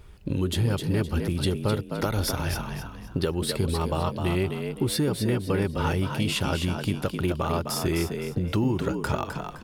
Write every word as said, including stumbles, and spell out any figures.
مجھے اپنے بھتیجے پر ترس آیا جب اس کے ماں باپ نے اسے اپنے بڑے بھائی کی شادی کی تقریبات سے دور رکھا۔